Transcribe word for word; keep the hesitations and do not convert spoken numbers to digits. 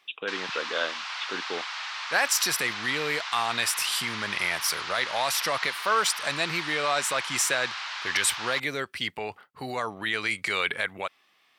just played against that guy. It's pretty cool. That's just a really honest human answer, right? Awestruck at first, and then he realized, like he said, they're just regular people who are really good at what